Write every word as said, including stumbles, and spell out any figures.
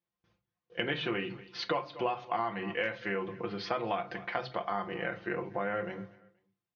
Initially, Scotts Bluff Army Airfield was a satellite to Casper Army Airfield, Wyoming.